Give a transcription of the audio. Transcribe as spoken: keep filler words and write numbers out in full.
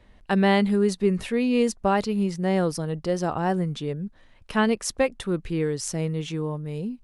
A man who has been three years biting his nails on a desert island gym can't expect to appear as sane as you or me.